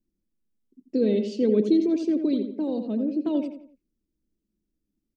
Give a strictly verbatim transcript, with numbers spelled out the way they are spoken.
对，是，我听说是会到好像是到